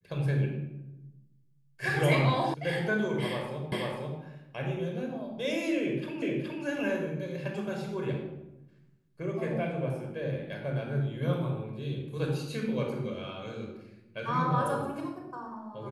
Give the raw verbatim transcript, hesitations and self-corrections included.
평생을. 평생, 그런, 어. 근데 극단적으로 가봤어? 가봤어? 아니면은 어, 매일 평생, 평생을 해야 되는데 한적한 시골이야. 그렇게 어. 따져봤을 때 약간 나는 유명한 관광지보다 지칠 것 같은 거야. 그래서 나중에 아, 맞아. 뭐, 그렇긴 어, 하겠다.